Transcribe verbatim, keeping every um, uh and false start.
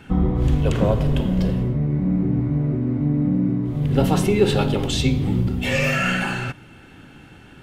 Le ho provate tutte. Mi dà fastidio se la chiamo Sigmund.